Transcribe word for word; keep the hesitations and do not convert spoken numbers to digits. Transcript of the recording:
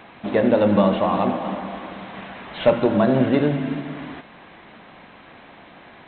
Yang dalam bahasa Arab, satu manzil